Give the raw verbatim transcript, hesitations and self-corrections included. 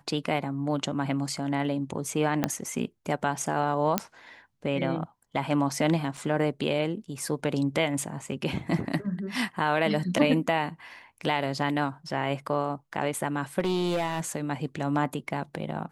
chica era mucho más emocional e impulsiva, no sé si te ha pasado a vos, Sí. pero las emociones a flor de piel y súper intensas, así que Ujú. ahora a los treinta, claro, ya no, ya es como cabeza más fría, soy más diplomática, pero